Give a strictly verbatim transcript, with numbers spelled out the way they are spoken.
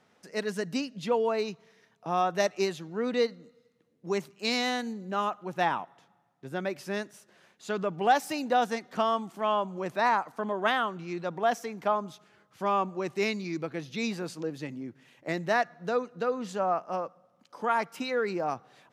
It is a deep joy uh, that is rooted within, not without. Does that make sense? So the blessing doesn't come from without, from around you. The blessing comes from within you because Jesus lives in you. And that those, those uh, uh, criteria